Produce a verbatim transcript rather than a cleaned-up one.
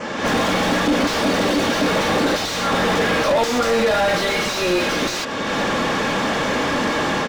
Oh my god, J C.